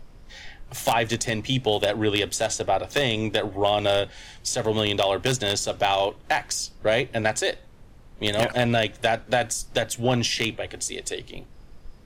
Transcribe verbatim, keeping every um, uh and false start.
five to ten people that really obsess about a thing that run a several million dollar business about X, right? And that's it, you know. Yeah. And like that, that's that's one shape I could see it taking.